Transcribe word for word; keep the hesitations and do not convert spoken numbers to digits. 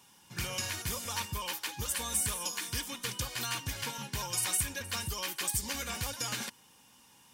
Blood, no backup, no sponsor. Even to chop now, big boss. I seen the thank God, cause tomorrow another.